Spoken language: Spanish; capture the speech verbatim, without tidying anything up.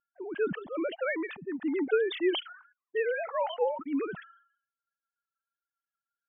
Muchas personas saben ese sentimiento de decir, quiero el rojo y no